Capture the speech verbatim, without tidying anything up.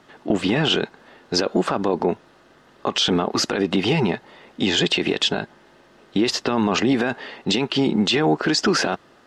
uwierzy, zaufa Bogu, otrzyma usprawiedliwienie i życie wieczne. Jest to możliwe dzięki dziełu Chrystusa,